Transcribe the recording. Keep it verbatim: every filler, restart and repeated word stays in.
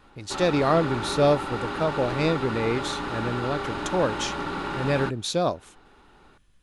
Instead, he armed himself with a couple of hand grenades and an electric torch and entered himself.